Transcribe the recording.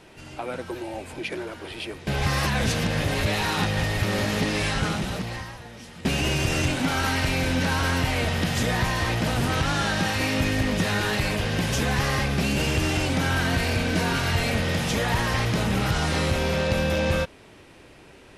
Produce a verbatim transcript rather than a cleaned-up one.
a ver cómo funciona la posición.